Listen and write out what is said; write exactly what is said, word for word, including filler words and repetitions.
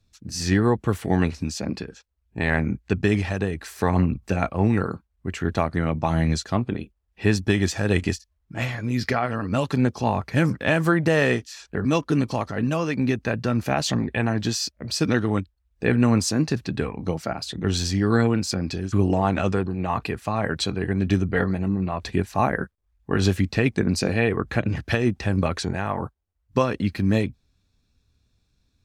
zero performance incentive. And the big headache from that owner, which we were talking about buying his company, his biggest headache is, man, these guys are milking the clock every, every day. They're milking the clock. I know they can get that done faster. And I just, I'm sitting there going, they have no incentive to do go faster. There's zero incentive to align other than not get fired. So they're going to do the bare minimum not to get fired. Whereas if you take that and say, hey, we're cutting your pay ten bucks an hour, but you can make